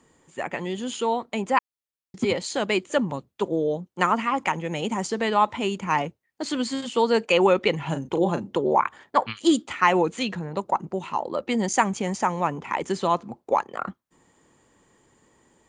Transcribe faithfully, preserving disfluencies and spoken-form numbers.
啊，感觉就是说，哎，在世界设备这么多，然后他感觉每一台设备都要配一台，那是不是说这个给我变很多很多啊？那一台我自己可能都管不好了，变成上千上万台，这时候要怎么管啊？